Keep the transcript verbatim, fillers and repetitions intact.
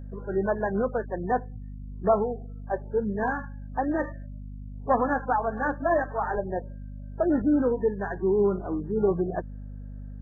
لمن لم يطق النفس له السنة النفس. وهناك بعض الناس لا يقوى على النفس فيزيله بالمعجون أو يزيله بالأكل